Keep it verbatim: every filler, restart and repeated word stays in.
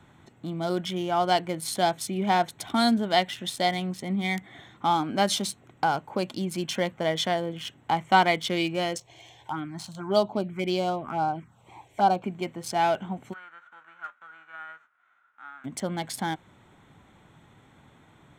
emoji, all that good stuff. So you have tons of extra settings in here. Um, that's just a quick, easy trick that I, tried, I thought I'd show you guys. Um, this is a real quick video. Uh, thought I could get this out. Hopefully this will be helpful to you guys. Um, until next time.